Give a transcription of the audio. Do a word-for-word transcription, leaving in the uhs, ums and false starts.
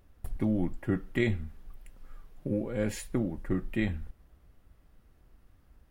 Storturtig. Hun er storturtig.